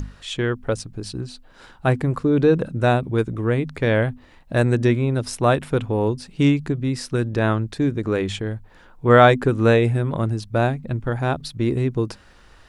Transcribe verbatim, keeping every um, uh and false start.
sheer precipices. I concluded that with great care and the digging of slight footholds, he could be slid down to the glacier, where I could lay him on his back and perhaps be able to